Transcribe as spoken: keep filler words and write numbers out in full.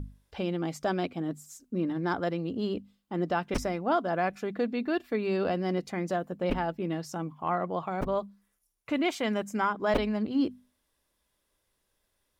pain in my stomach and it's, you know, not letting me eat. And the doctor's saying, well, that actually could be good for you. And then it turns out that they have, you know, some horrible, horrible condition that's not letting them eat.